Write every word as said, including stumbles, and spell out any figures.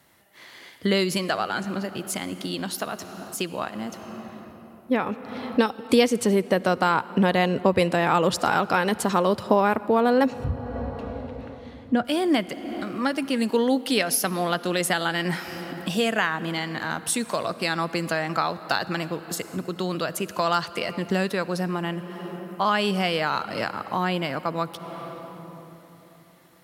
löysin tavallaan semmoiset itseäni kiinnostavat sivuaineet. Joo. No tiesit sä sitten tota, noiden opintojen alusta alkaen, että sä haluat H R-puolelle? No en, että mä jotenkin niin kuin lukiossa mulla tuli sellainen herääminen ä, psykologian opintojen kautta, että mä niin kuin, niin kuin tuntui, että sit kolahti, että nyt löytyy joku semmoinen aihe ja, ja aine, joka mua